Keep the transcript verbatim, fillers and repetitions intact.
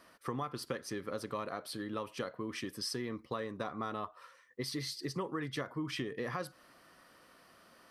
from my perspective, as a guy that absolutely loves Jack Wilshere, to see him play in that manner, it's just it's not really Jack Wilshere. It has